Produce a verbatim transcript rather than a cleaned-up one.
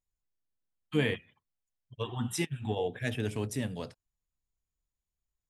对，我我见过，我开学的时候见过他。